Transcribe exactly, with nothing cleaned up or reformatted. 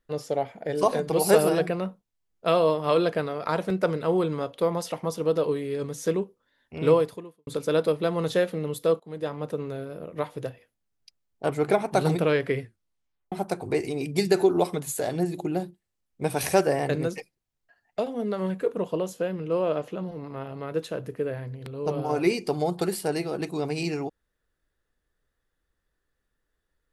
انا الصراحه صح، ال- بص متلاحظها هقول لك يعني. انا. اه اه هقول لك انا عارف انت من اول ما بتوع مسرح مصر بداوا يمثلوا، اللي هو امم. يدخلوا في مسلسلات وافلام، وانا شايف ان مستوى الكوميديا عامه آه، راح في داهيه. انا مش بتكلم حتى على ولا انت الكوميديا، رايك ايه؟ حتى كو- يعني الجيل ده كله، احمد السقا، الناس دي كلها مفخده يعني من الناس، الآخر. اه انما كبروا خلاص، فاهم؟ اللي هو افلامهم ما ما عادتش قد كده يعني، اللي طب ما هو هو ليه؟ طب ما هو انتوا لسه ليكوا ليكوا جماهير